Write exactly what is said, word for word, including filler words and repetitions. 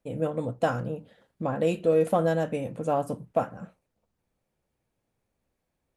也没有那么大，你买了一堆放在那边也不知道怎么办啊。